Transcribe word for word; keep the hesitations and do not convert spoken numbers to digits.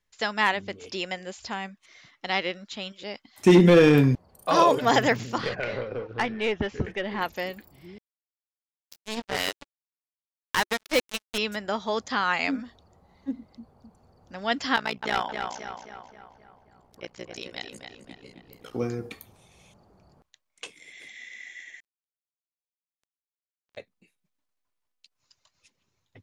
So mad if it's demon this time, and I didn't change it. Demon! Oh, oh motherfucker. No. I knew this was gonna happen. Demon. I've been picking demon the whole time. And one time I don't. I don't. It's a demon. Clip.